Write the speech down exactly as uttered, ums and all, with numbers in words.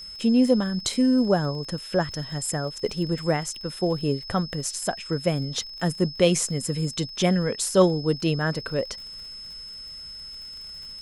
She knew the man too well to flatter herself that he would rest before he had compassed such revenge as the baseness of his degenerate soul would deem adequate.